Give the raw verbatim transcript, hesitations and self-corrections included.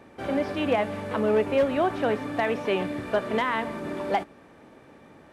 in the studio and we'll reveal your choice very soon. But for now, let's